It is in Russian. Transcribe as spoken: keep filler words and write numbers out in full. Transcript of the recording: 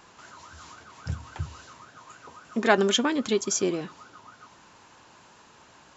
игра на выживание третья серия